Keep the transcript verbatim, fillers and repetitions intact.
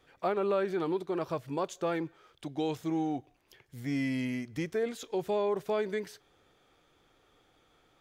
Analyzing, I'm not going to have much time to go through the details of our findings.